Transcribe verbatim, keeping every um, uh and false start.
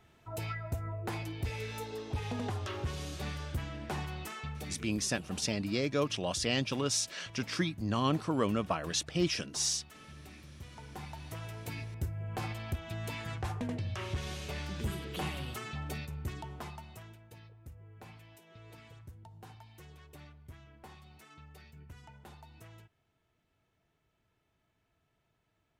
He's being sent from San Diego to Los Angeles to treat non-coronavirus patients.